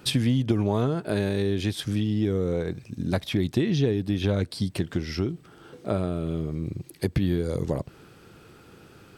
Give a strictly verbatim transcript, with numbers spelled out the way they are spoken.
suivi de loin, euh, j'ai suivi euh, l'actualité, j'ai déjà acquis quelques jeux, euh, et puis euh, voilà.